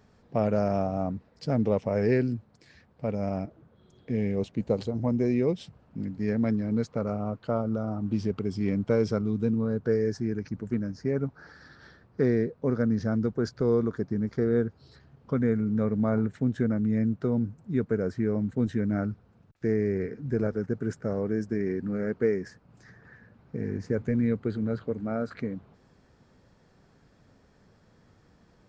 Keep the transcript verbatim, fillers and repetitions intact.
para San Rafael, para eh, Hospital San Juan de Dios. El día de mañana estará acá la vicepresidenta de salud de nueve P S y del equipo financiero, eh, organizando pues todo lo que tiene que ver con el normal funcionamiento y operación funcional de, de la red de prestadores de nueve P S. Eh, se ha tenido pues unas jornadas que